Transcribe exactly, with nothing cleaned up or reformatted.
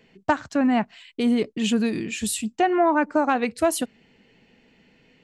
partenaire. Et je, je suis tellement en raccord avec toi sur